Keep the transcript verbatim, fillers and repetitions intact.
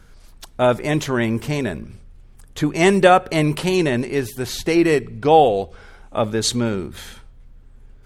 of entering Canaan. To end up in Canaan is the stated goal of this move.